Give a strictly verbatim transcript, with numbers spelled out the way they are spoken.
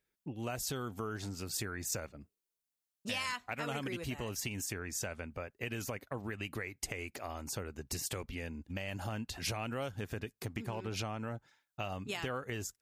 lesser versions of Series seven. Yeah, and I don't I know how many people that. have seen Series seven, but it is like a really great take on sort of the dystopian manhunt genre, if it, it can be mm-hmm. called a genre. Um, yeah. There is